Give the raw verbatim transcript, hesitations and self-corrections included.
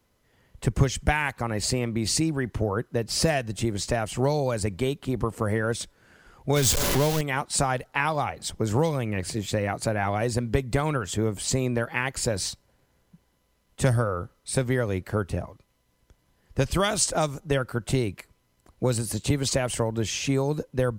to push back on a C N B C report that said the Chief of Staff's role as a gatekeeper for Harris was rolling outside allies, was rolling, I should say, outside allies and big donors who have seen their access to her severely curtailed. The thrust of their critique was it's the Chief of Staff's role to shield their